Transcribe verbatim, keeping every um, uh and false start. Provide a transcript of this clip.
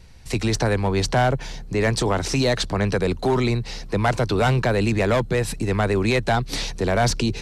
ciclista de Movistar, de Iranchu García, exponente del curling, de Marta Tudanca, de Livia López y de Made Urieta, de Laraski,